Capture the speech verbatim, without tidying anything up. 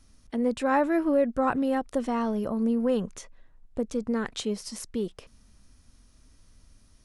And the driver who had brought me up the valley only winked, but did not choose to speak.